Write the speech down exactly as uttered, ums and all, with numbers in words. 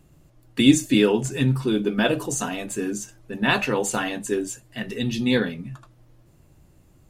These fields include the medical sciences, the natural sciences, and engineering.